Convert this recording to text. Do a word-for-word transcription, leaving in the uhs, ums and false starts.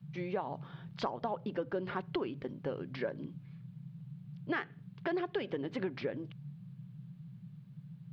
需要找到一个跟他对等的人。那跟他对等的这个人